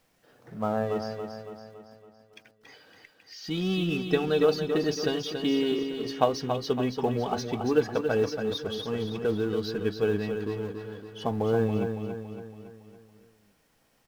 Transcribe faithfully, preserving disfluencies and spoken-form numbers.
Mas... Sim, tem um negócio interessante que eles falam assim, muito sobre como as figuras que aparecem no seu sonho, muitas vezes você vê, por exemplo, sua mãe,